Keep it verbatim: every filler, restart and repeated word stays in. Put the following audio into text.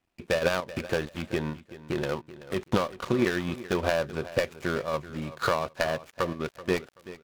that out because you can, you know, it's not clear. You still have the texture of the crosshatch from the stick